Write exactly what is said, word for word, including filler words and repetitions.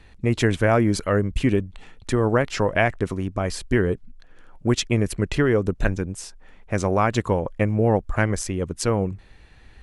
Nature's values are imputed to her retroactively by spirit, which in its material dependence has a logical and moral primacy of its own.